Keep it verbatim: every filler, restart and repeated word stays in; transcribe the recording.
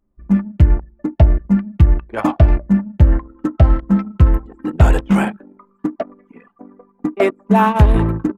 Yeah. Just another track. Yeah. It's like